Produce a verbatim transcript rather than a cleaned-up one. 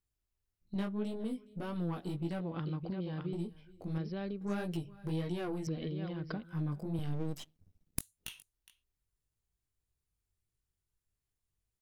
Nabulime baamuwa ebirabo amakumi abiri ku mazaalibwa ge bwe yali aweza emyaka amakumi abiri.